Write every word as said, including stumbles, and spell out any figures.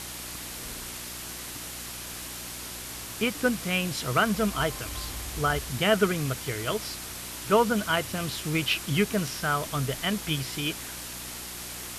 It contains random items like gathering materials, golden items which you can sell on the N P C,